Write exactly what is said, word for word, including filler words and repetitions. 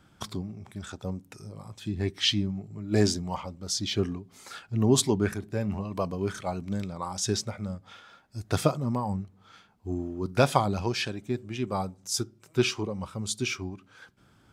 أختم يمكن ختمت في هيك شيء لازم واحد بس يشير له إنه وصلوا باخرتين من الأربع بواخر على لبنان، لأن على أساس نحن اتفقنا معهم، والدفع لهو الشركات بيجي بعد ست أشهر أما خمسة أشهر